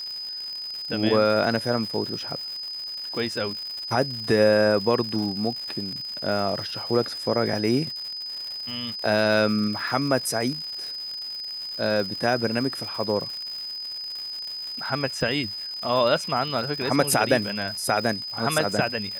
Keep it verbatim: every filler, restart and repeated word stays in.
تمام. وانا فعلا مفوتلوش حلقه. كويس قوي. حد آه، برضو ممكن آه، ارشحه لك تتفرج عليه، امم آه، محمد سعيد، آه، بتاع برنامج في الحضاره. محمد سعيد، اه اسمع عنه على فكره، محمد اسمه مش غريب. سعدني انا السعدني محمد محمد السعدني. السعدني،